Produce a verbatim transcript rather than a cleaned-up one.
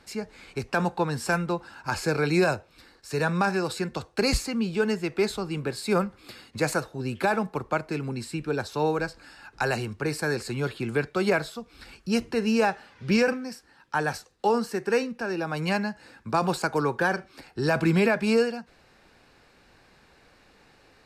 estamos comenzando a hacer realidad. Serán más de doscientos trece millones de pesos de inversión. Ya se adjudicaron por parte del municipio las obras a las empresas del señor Gilberto Yarzo. Y este día viernes a las once treinta de la mañana vamos a colocar la primera piedra